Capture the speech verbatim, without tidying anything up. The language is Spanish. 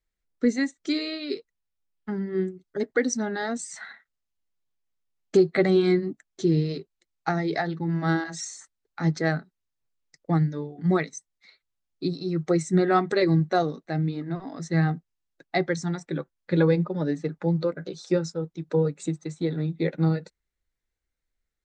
Pues es que mm, hay personas que creen que hay algo más allá cuando mueres. Y, y, pues me lo han preguntado también, ¿no? O sea, hay personas que lo, que lo ven como desde el punto religioso, tipo existe cielo, infierno,